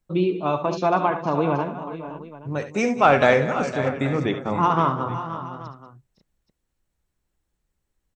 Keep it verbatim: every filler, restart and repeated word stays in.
अभी फर्स्ट वाला पार्ट था वही वाला ना? मैं तीन पार्ट आए ना उसके, मैं तीनों देखता हूँ। हाँ हाँ हाँ।